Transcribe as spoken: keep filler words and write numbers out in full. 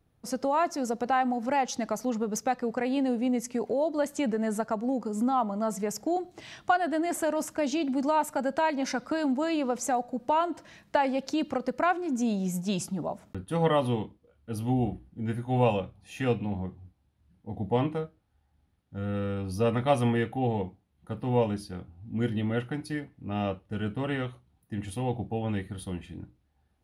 Ситуацію запитаємо в речника Служби безпеки України у Вінницькій області. Денис Закаблук з нами на зв'язку. Пане Денисе, розкажіть, будь ласка, детальніше, ким виявився окупант та які протиправні дії здійснював? Цього разу ес бе у ідентифікувала ще одного окупанта, за наказами якого катувалися мирні мешканці на територіях тимчасово окупованої Херсонщини.